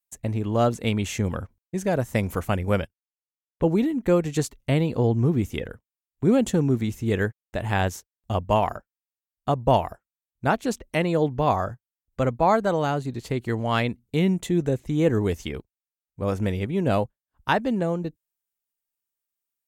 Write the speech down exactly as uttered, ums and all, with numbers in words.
and he loves Amy Schumer. He's got a thing for funny women. But we didn't go to just any old movie theater. We went to a movie theater that has a bar. A bar. Not just any old bar, but a bar that allows you to take your wine into the theater with you. Well, as many of you know, I've been known to